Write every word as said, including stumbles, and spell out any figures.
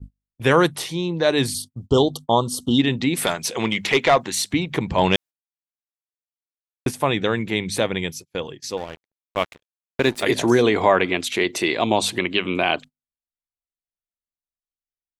they're a team that is built on speed and defense. And when you take out the speed component, it's funny, they're in game seven against the Phillies. So, like, fuck it. But it's, it's really hard against J T. I'm also going to give him that.